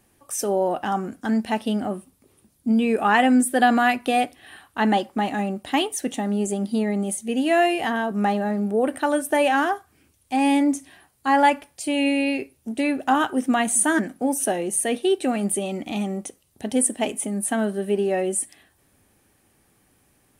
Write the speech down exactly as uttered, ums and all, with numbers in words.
or um, unpacking of new items that I might get. I make my own paints, which I'm using here in this video, uh, my own watercolors they are, and I like to do art with my son also, so he joins in and participates in some of the videos.